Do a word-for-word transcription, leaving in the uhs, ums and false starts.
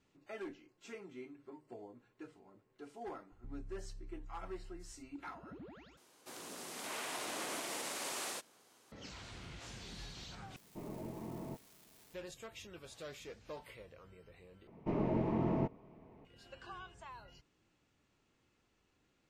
Energy, changing from form to form to form. And with this, we can obviously see our The destruction of a starship bulkhead, on the other hand... The comms out!